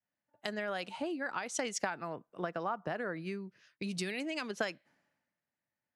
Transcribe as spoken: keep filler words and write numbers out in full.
and they're like, hey, your eyesight's gotten a, like a lot better. Are you, are you doing anything? I was like,